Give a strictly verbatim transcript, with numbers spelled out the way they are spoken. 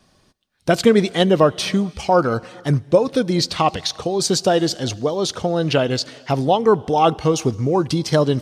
That's going to be the end of our two-parter, and both of these topics, cholecystitis as well as cholangitis, have longer blog posts with more detailed information.